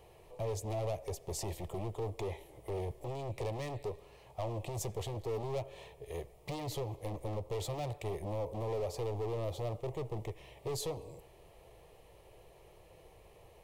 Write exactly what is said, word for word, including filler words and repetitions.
es nada específico. Yo creo que eh, un incremento a un quince por ciento del I V A, eh, pienso en, en lo personal que no, no lo va a hacer el gobierno nacional. ¿Por qué? Porque eso